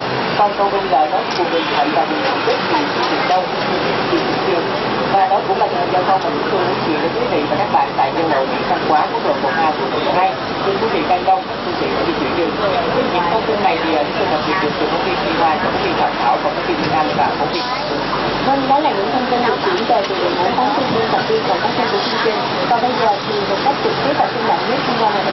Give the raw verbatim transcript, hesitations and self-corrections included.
Con câu bây giờ đó của mình thành là mình không biết này thì đâu cũng chưa. Và đó cũng là giao thông mình tôi muốn truyền đến quý vị và các bạn tại giao lộ Nguyễn Văn Quá quốc lộ một A, quốc lộ một hai. Xin quý vị can đông, quý vị phải di chuyển đường. Những thông tin này thì chúng tôi đặc biệt được từ phóng viên Phi Hoa, phóng viên Phạm Thảo, phóng viên Việt Nam và phóng viên. Vâng, đó là những thông tin được chuyển về từ đội ngũ phóng viên biên tập viên và các kênh của chương trình. Còn bây giờ thì một cách trực tiếp và sinh động nhất thông qua